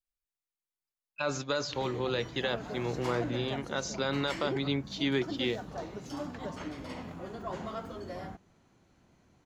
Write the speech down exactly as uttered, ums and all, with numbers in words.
از بس هول هولکی رفتیم و اومدیم اصلا نفهمیدیم کی به کیه.